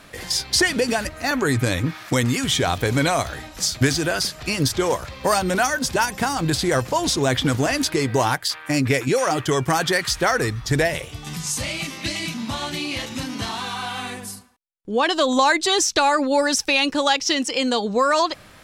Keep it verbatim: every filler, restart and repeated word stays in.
Save big on everything when you shop at Menards. Visit us in-store or on menards dot com to see our full selection of landscape blocks and get your outdoor project started today. Save big money at Menards. One of the largest Star Wars fan collections in the world